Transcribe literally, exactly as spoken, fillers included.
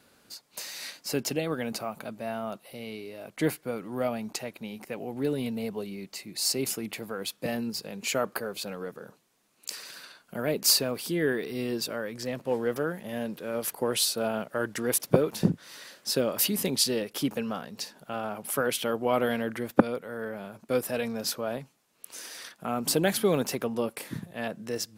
So today we're going to talk about a uh, drift boat rowing technique that will really enable you to safely traverse bends and sharp curves in a river. Alright, so here is our example river and uh, of course uh, our drift boat. So a few things to keep in mind. Uh, first, our water and our drift boat are uh, both heading this way. Um, so next we want to take a look at this